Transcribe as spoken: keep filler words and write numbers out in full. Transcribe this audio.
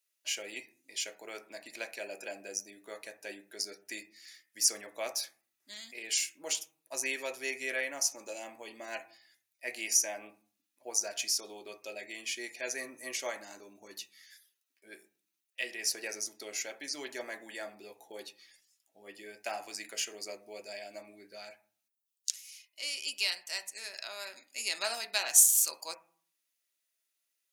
és akkor ott nekik le kellett rendezniük a kettejük közötti viszonyokat, mm. és most az évad végére én azt mondanám, hogy már egészen hozzácsiszolódott a legénységhez. Én, én sajnálom, hogy egyrészt, hogy ez az utolsó epizódja, meg úgy unblock, hogy, hogy távozik a sorozatból Diana Muldaur. Igen, tehát igen, valahogy beleszokott